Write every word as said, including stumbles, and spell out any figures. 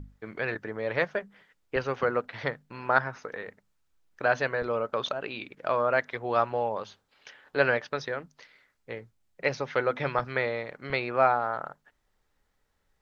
en el primer jefe. Y eso fue lo que más eh, gracia me logró causar. Y ahora que jugamos la nueva expansión, eh, eso fue lo que más me, me iba